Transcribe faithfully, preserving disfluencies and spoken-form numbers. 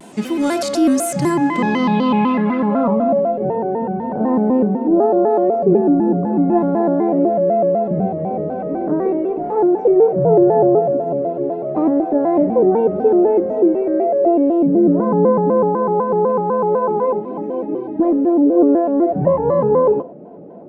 I've watched you stumble. When the world